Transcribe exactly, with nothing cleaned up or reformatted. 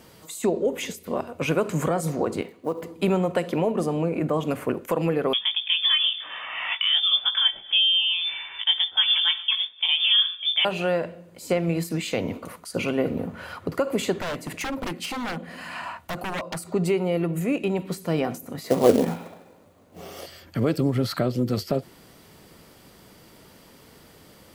Все общество живет в разводе. Вот именно таким образом мы и должны формулировать. Даже семьи священников, к сожалению. Вот как вы считаете, в чем причина такого оскудения любви и непостоянства сегодня? Об этом уже сказано достаточно.